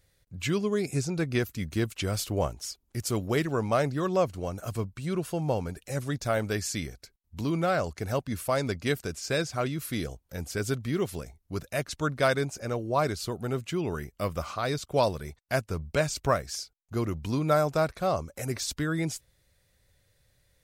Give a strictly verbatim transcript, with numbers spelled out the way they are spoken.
Jewelry isn't a gift you give just once. It's a way to remind your loved one of a beautiful moment every time they see it. Blue Nile can help you find the gift that says how you feel and says it beautifully, with expert guidance and a wide assortment of jewelry of the highest quality at the best price. Go to Blue Nile dot com and experience